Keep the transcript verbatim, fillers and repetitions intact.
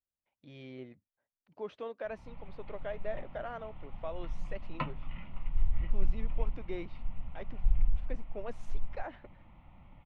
E ele encostou no cara assim, começou a trocar ideia. O cara, ah, não, pô, eu falo sete línguas, inclusive português. Aí tu fica assim, como assim, cara?